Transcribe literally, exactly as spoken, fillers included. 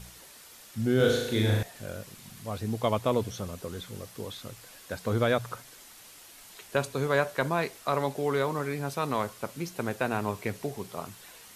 myöskin. Varsin mukavat aloitussanat oli sulla tuossa, että tästä on hyvä jatkaa. Tästä on hyvä jatkaa. Mä arvon kuulija unohdin ihan sanoa, että mistä me tänään oikein puhutaan.